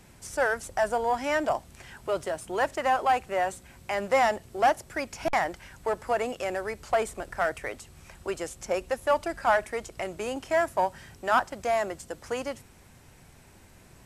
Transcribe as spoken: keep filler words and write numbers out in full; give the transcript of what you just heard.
serves as a little handle. We'll just lift it out like this, and then let's pretend we're putting in a replacement cartridge. We just take the filter cartridge, and being careful not to damage the pleated